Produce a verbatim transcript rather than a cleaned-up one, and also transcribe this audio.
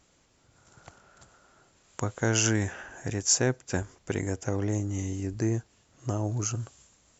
покажи рецепты приготовления еды на ужин